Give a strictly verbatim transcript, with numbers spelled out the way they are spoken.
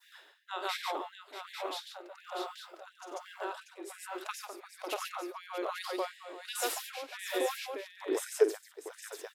nachschauen, nachforschen, nachlesen, das, was wir euch. Das ist schon schwer.